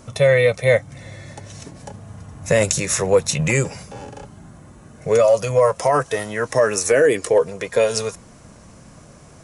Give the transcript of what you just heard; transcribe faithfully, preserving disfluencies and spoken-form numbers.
I'll tear you up here. Thank you for what you do. We all do our part, and your part is very important, because with